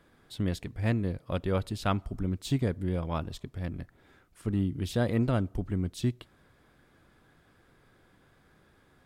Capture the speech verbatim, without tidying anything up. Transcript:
som jeg skal behandle, og det er også de samme problematikker i bevægeapparatet, jeg skal behandle. Fordi hvis jeg ændrer en problematik,